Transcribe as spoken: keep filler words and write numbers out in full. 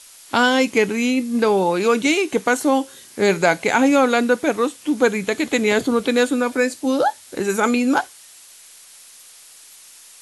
Ay, qué lindo. Y oye, ¿qué pasó? ¿De verdad que, ay, hablando de perros, tu perrita que tenías, tú no tenías una French Poodle? ¿Es esa misma?